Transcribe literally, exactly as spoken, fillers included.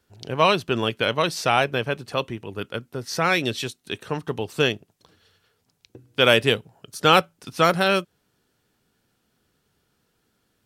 I've always been like that. I've always sighed, and I've had to tell people that, that, that sighing is just a comfortable thing that I do. It's not. It's not how.